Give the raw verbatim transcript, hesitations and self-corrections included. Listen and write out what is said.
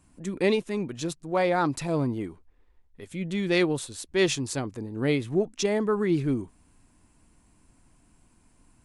do anything but just the way I'm telling you. If you do, they will suspicion something and raise whoop jamboree hoo.